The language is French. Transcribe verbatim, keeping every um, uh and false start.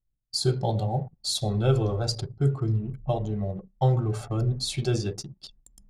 Cependant, son œuvre reste peu connue hors du monde anglophone sud-asiatique.